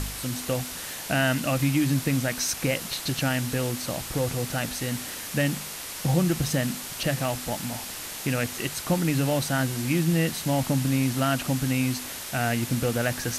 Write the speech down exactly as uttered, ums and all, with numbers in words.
some stuff, um, or if you're using things like Sketch to try and build sort of prototypes in, then one hundred percent check out Botmock. You know, it's, it's companies of all sizes using it, small companies, large companies. Uh, you can build Alexa